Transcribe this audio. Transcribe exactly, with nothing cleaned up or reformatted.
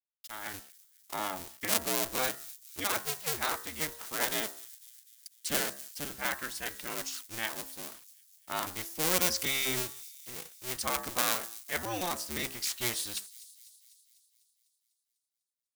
time. Um, field goal, but, you know, I think you have to give credit to, to the Packers head coach, Matt LaFleur. Um, before this game, we talk about, everyone wants to make excuses